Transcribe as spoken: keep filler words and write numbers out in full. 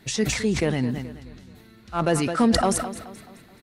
Kriegerin. Aber sie kommt aus